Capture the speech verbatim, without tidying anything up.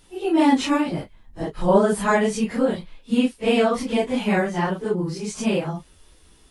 Mickey Man tried it, but pull as hard as he could, he failed to get the hairs out of the Woozy's tail.